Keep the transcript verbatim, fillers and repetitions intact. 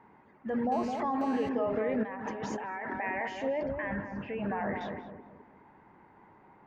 The most common recovery methods are parachute and streamers.